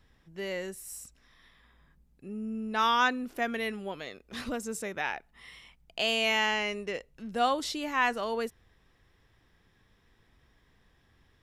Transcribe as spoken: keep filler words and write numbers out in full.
this non-feminine woman. Let's just say that. And though she has always